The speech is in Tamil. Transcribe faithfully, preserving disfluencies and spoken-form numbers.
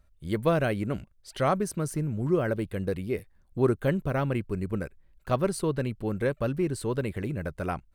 எவ்வாறாயினும், ஸ்ட்ராபிஸ்மஸின் முழு அளவைக் கண்டறிய ஒரு கண் பராமரிப்பு நிபுணர் கவர் சோதனை போன்ற பல்வேறு சோதனைகளை நடத்தலாம்.